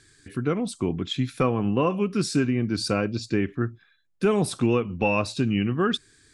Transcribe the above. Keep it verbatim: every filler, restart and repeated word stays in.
for dental school, but she fell in love with the city and decided to stay for dental school at Boston University.